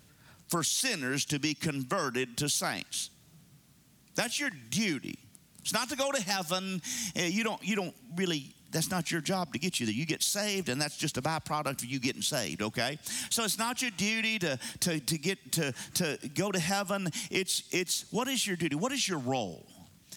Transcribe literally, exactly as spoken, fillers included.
for sinners to be converted to saints. That's your duty. It's not to go to heaven. You don't, you don't really, that's not your job to get you there. You get saved, and that's just a byproduct of you getting saved, okay? So it's not your duty to, to, to get to, to go to heaven. It's, it's what is your duty? What is your role?